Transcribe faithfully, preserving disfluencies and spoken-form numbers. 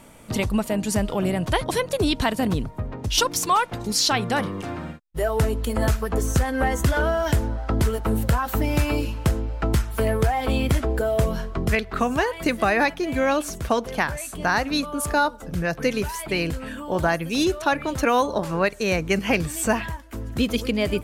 tre komma fem prosent årlig rente og femtini per termin. Shop smart hos Skeidar. They're waking up with the sunrise glow, bulletproof coffee, they're ready to go. Velkommen til Biohacking Girls podcast, der vitenskap møter livsstil, og der vi tar kontroll over vår egen helse. Vi dykker ned i